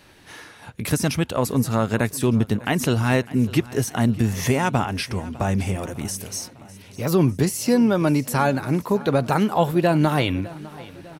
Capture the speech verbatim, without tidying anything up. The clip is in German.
Christian Schmidt aus unserer Redaktion mit den Einzelheiten. Gibt es einen Bewerberansturm beim Heer oder wie ist das? Ja, so ein bisschen, wenn man die Zahlen anguckt, aber dann auch wieder nein.